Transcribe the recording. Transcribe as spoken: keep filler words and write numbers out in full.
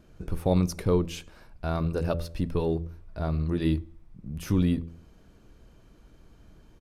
a performance coach um, that helps people um, really truly